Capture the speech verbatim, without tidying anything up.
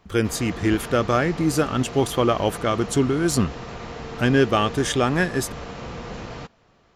Prinzip hilft dabei, diese anspruchsvolle Aufgabe zu lösen. Eine Warteschlange ist